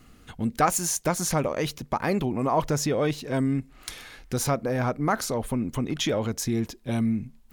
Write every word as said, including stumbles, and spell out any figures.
Und das ist, das ist halt auch echt beeindruckend. Und auch, dass ihr euch, ähm, das hat, äh, hat Max auch von, von Itchy auch erzählt, ähm,